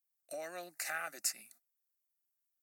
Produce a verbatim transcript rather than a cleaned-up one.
oral cavity,